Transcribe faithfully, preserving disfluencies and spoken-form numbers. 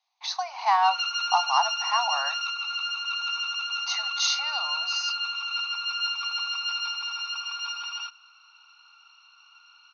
actually have a lot of power to choose